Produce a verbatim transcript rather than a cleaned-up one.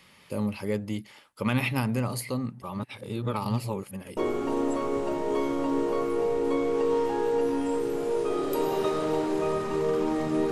تمام والحاجات دي. وكمان احنا عندنا اصلا عمل عباره عن عناصر والفينيل.